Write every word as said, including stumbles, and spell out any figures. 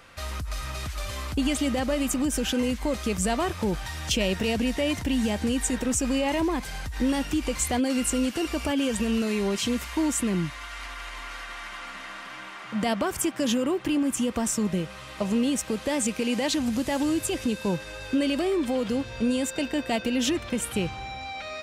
Если добавить высушенные корки в заварку, чай приобретает приятный цитрусовый аромат. Напиток становится не только полезным, но и очень вкусным. Добавьте кожуру при мытье посуды. В миску, тазик или даже в бытовую технику. Наливаем воду, несколько капель жидкости.